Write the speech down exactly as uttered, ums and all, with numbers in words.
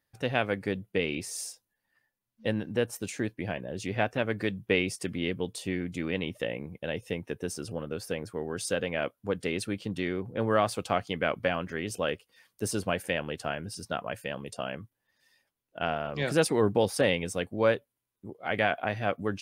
to have a good base. And that's the truth behind that, is you have to have a good base to be able to do anything. And I think that this is one of those things where we're setting up what days we can do. And we're also talking about boundaries. Like, this is my family time. This is not my family time. Um, yeah. Cause that's what we're both saying is like, what I got, I have, we're